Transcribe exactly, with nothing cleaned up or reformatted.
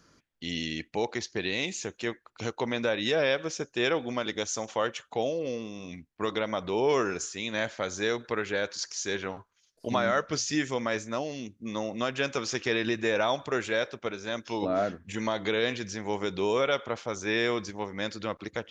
e pouca experiência, o que eu recomendaria é você ter alguma ligação forte com um programador, assim, né? Fazer projetos que sejam o maior Sim, possível, mas não, não, não adianta você querer liderar um projeto, por exemplo, claro. de uma grande desenvolvedora para fazer o desenvolvimento de um aplicativo.